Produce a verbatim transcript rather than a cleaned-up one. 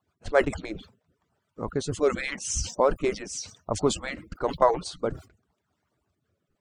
arithmetic mean. Okay, so for weights or kgs, of course weight compounds, but